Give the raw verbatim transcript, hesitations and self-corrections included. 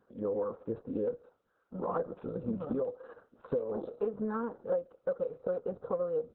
your fiftieth ride, which is a huge deal. So which is not like, okay, so it is totally a